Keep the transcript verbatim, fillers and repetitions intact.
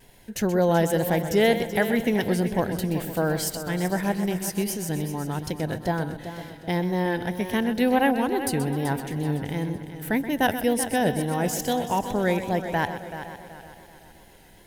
to realize that if I did everything that was important to me first, I never had any excuses anymore not to get it done. And then I could kind of do what I wanted to in the afternoon. And frankly, that feels good. You know, I still operate like that